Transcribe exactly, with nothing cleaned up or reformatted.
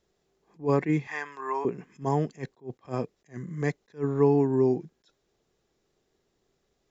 Wareham Road Mount Echo Park and Mackerrow Road